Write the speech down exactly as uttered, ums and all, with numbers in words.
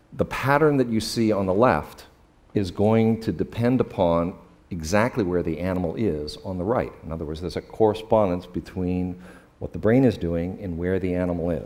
The pattern that you see on the left is going to depend upon exactly where the animal is on the right. In other words, there's a correspondence between what the brain is doing and where the animal is.